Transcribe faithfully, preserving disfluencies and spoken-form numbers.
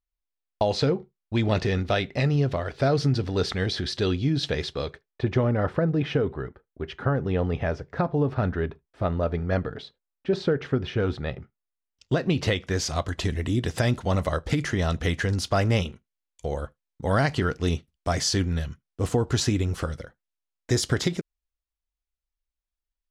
Also, we want to invite any of our thousands of listeners who still use Facebook to join our friendly show group, which currently only has a couple of hundred fun-loving members. Just search for the show's name. Let me take this opportunity to thank one of our Patreon patrons by name, or, more accurately, by pseudonym, before proceeding further. This particular